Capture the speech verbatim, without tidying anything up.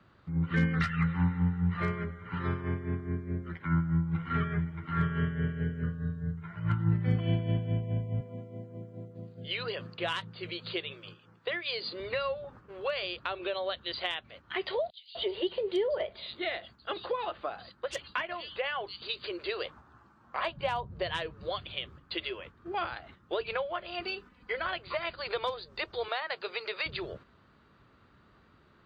You have got to be kidding me. There is no way I'm gonna let this happen. I told you, he can do it. Yeah, I'm qualified. Listen, I don't doubt he can do it. I doubt that I want him to do it. Why? Well, you know what, Andy? You're not exactly the most diplomatic of individuals.